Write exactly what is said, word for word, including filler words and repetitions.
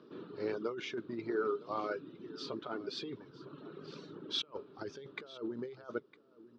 and those should be here uh, sometime this evening. So I think uh, we may have it